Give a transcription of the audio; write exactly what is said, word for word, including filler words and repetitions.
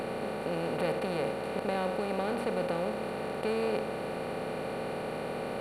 रहती है। मैं आपको ईमान से बताऊं कि